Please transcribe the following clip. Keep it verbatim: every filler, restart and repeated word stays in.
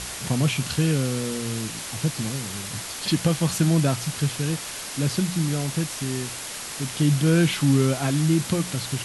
Enfin, moi, je suis très... Euh... En fait, non. Euh... J'ai pas forcément d'artiste préféré. La seule qui me vient en tête, c'est peut-être Kate Bush ou euh, à l'époque, parce que je